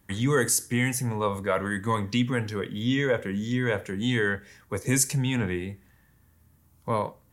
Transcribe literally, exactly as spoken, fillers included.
You are experiencing the love of God, where you're going deeper into it year after year after year with his community. Well,